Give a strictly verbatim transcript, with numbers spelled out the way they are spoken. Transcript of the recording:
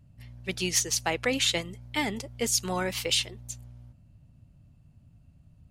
reduces vibration, and is more efficient.